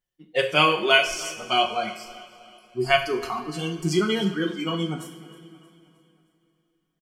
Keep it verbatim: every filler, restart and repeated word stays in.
It felt less about like we have to accomplish anything because you don't even really, you don't even